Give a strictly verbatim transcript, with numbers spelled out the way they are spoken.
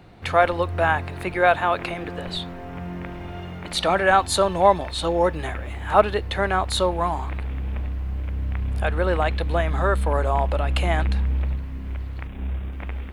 Try to look back and figure out how it came to this. It started out so normal, so ordinary. How did it turn out so wrong? I'd really like to blame her for it all, but I can't.